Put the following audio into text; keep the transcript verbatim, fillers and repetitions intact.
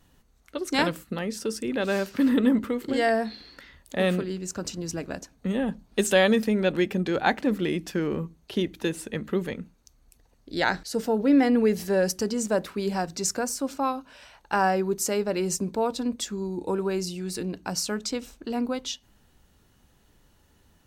That's kind yeah. of nice to see that there have been an improvement. Yeah, and hopefully this continues like that. Yeah. Is there anything that we can do actively to keep this improving? Yeah. So for women, with the studies that we have discussed so far, I would say that it is important to always use an assertive language.